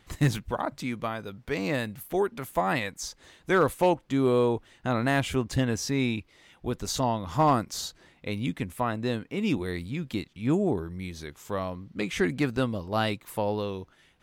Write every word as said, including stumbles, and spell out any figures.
is brought to you by the band Fort Defiance. They're a folk duo out of Nashville, Tennessee, with the song Haunts, and you can find them anywhere you get your music from. Make sure to give them a like, follow,